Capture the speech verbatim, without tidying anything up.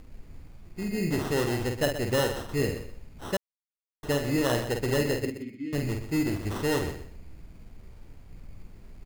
Eating disorders affect adults too. Some don't realize that the way that they eat is food is disordered.